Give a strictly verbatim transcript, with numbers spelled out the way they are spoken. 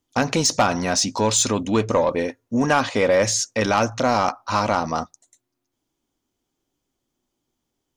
Anche in Spagna si corsero due prove, una a Jerez e l'altra a Jarama.